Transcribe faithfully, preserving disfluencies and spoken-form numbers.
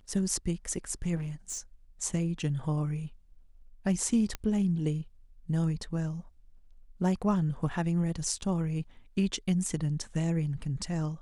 So speaks experience, sage and hoary. I see it plainly, know it well, like one who, having read a story, each incident therein can tell.